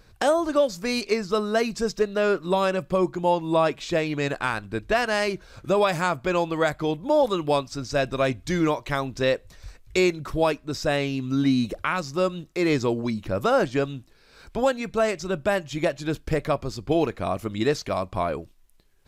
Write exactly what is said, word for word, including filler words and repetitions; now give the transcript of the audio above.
Eldegoss V is the latest in the line of Pokemon like Shaymin and Dedenne, though I have been on the record more than once and said that I do not count it in quite the same league as them. It is a weaker version, but when you play it to the bench, you get to just pick up a supporter card from your discard pile.